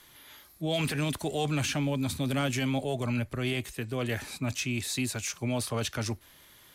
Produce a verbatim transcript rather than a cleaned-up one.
U ovom trenutku obnašamo, odnosno odrađujemo ogromne projekte dolje, znači Sisačko-moslavačka županija.